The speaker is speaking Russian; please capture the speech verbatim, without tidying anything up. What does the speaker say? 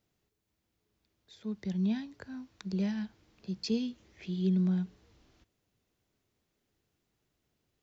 супернянька для детей фильмы